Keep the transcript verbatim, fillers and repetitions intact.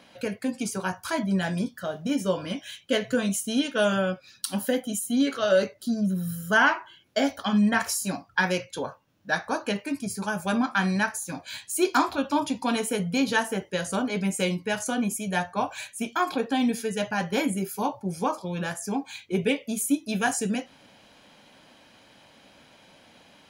quelqu'un qui sera très dynamique euh, désormais, quelqu'un ici, euh, en fait ici, euh, qui va être en action avec toi. D'accord? Quelqu'un qui sera vraiment en action. Si entre-temps, tu connaissais déjà cette personne, eh bien, c'est une personne ici, d'accord? Si entre-temps, il ne faisait pas des efforts pour votre relation, eh bien, ici, il va se mettre